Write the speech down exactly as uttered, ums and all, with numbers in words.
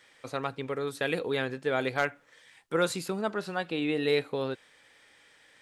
pasar más tiempo en redes sociales, obviamente te va a alejar. Pero si sos una persona que vive lejos,